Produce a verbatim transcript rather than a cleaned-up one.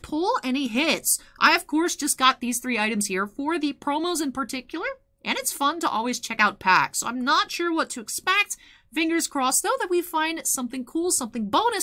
pull, and a hits. I, of course, just got these three items here for the promos in particular, and it's fun to always check out packs. So I'm not sure what to expect. Fingers crossed, though, that we find something cool, something bonus